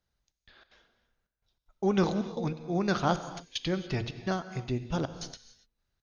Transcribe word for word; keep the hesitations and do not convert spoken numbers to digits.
Ohne Ruhe und ohne Rast stürmt der Diener in den Palast.